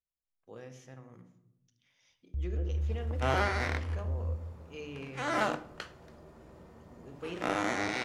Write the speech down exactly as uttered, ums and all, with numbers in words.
Puede ser. mm, Yo creo que finalmente, al fin y al cabo, eh, voy a ir